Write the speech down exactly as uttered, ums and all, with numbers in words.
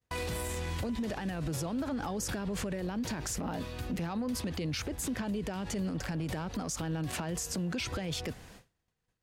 Und mit einer besonderen Ausgabe vor der Landtagswahl. Wir haben uns mit den Spitzenkandidatinnen und Kandidaten aus Rheinland-Pfalz zum Gespräch getroffen.